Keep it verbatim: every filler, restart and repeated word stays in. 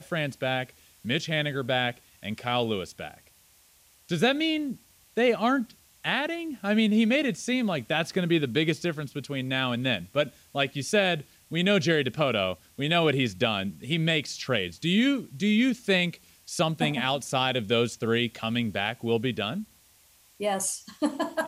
France back, Mitch Haniger back, and Kyle Lewis back. Does that mean they aren't adding? I mean, he made it seem like that's going to be the biggest difference between now and then. But like you said, we know Jerry Dipoto. We know what he's done. He makes trades. Do you do you think something outside of those three coming back will be done? Yes.